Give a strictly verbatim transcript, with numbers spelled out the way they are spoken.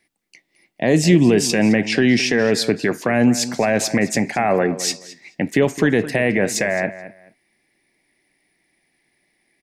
As you listen, make sure you share us with your friends, classmates, and colleagues, and feel free to tag us at